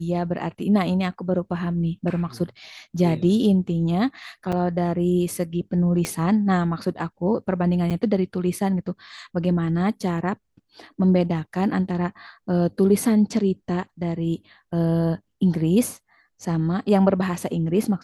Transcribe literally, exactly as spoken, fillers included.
Iya, berarti, nah ini aku baru paham nih, baru maksud. Jadi Iya. intinya kalau dari segi penulisan, nah maksud aku perbandingannya itu dari tulisan gitu. Bagaimana cara membedakan antara eh, tulisan cerita dari eh, Inggris sama yang berbahasa Inggris